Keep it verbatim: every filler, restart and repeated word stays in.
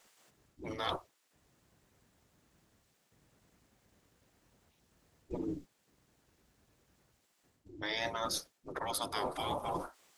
No. Menos. Rosa tampoco.